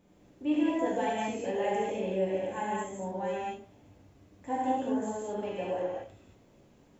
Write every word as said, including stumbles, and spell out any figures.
Wind turbines sweep a larger area and harness more wind, cutting costs per megawatt.